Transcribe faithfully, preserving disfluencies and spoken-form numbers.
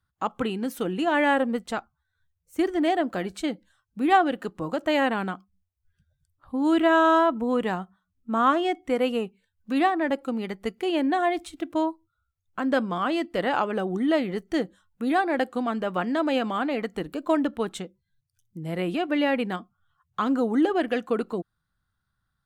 அப்படின்னு சொல்லி அழ ஆரம்பிச்சா. சிறிது நேரம் கழிச்சு விழாவிற்கு போக தயாரானா. ஹூரா பூரா, மாயத்திரையே, விழா நடக்கும் இடத்துக்கு என்ன அழைச்சிட்டு போ. அந்த மாயத்திரை அவளை உள்ள இழுத்து விழா நடக்கும் அந்த வண்ணமயமான இடத்திற்கு கொண்டு போச்சு. நிறைய விளையாடினா. அங்கு உள்ளவர்கள் கொடுக்கும்